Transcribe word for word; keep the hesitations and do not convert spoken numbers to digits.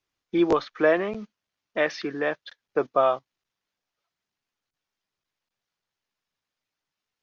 He was planning as he left the bar.